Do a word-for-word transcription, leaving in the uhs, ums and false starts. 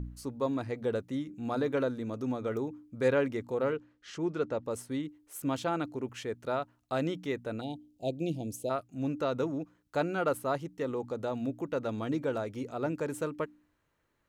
ಸುಬ್ಬಮ್ಮ ಹೆಗ್ಗಡತಿ, ಮಲೆಗಳಲ್ಲಿ ಮದುಮಗಳು, ಬೆರಳ್ಗೆ ಕೊರಳ್, ಶೂದ್ರ ತಪಸ್ವಿ, ಸ್ಮಶಾನ ಕುರುಕ್ಷೇತ್ರ, ಅನಿಕೇತನ, ಅಗ್ನಿಹಂಸ ಮುಂತಾದವು ಕನ್ನಡ ಸಾಹಿತ್ಯ ಲೋಕದ ಮುಕುಟದ ಮಣಿಗಳಾಗಿ ಅಲಂಕರಿಸಲ್ಪಟ್